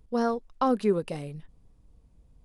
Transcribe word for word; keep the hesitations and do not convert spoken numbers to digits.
Well, argue again.